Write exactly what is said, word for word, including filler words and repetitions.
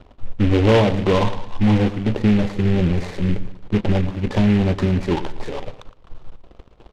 Wywołać go może zbytnio nasilny myśl lub nadzwyczajnie napięcie uczuciowe.